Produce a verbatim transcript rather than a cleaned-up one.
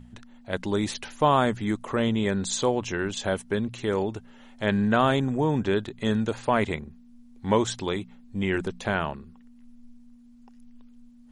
At least five Ukrainian soldiers have been killed and nine wounded in the fighting, mostly near the town.